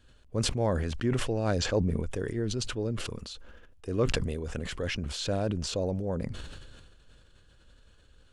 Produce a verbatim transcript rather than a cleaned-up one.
Once more his beautiful eyes held me with their irresistible influence. They looked at me with an expression of sad and solemn warning.